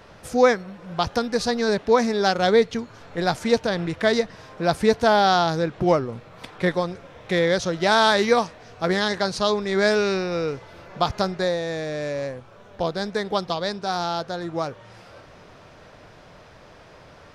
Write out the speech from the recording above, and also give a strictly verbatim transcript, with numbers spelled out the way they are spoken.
Fue bastantes años después en Larrabechu, en las fiestas en Vizcaya, en las fiestas del pueblo, que, con, que eso, ya ellos habían alcanzado un nivel bastante potente en cuanto a ventas, tal y cual.